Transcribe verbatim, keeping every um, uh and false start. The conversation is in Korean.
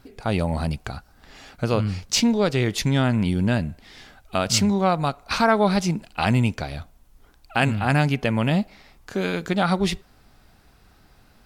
다 영어 하니까. 그래서 음. 친구가 제일 중요한 이유는 어, 친구가 음. 막 하라고 하진 않으니까요. 안, 음. 안 하기 때문에 그 그냥 하고 싶